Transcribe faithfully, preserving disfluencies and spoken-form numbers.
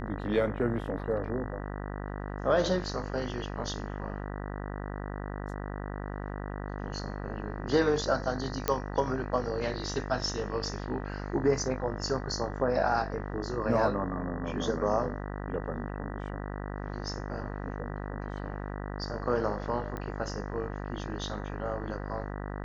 Et Kylian, tu as vu son frère jouer ou pas? Ouais, j'ai vu son frère jouer, je pense, une fois. J'ai même entendu dire qu'on veut le prendre au Real, je ne sais pas si c'est vrai ou c'est faux, ou bien c'est une condition que son frère a imposée au Real. Non, non, non, non. Je ne sais pas. Il n'a pas mis de condition. Je ne sais pas. Il n'a pas mis de condition. C'est encore un enfant, il faut qu'il fasse ses preuves, qu'il joue le championnat, où il apprend.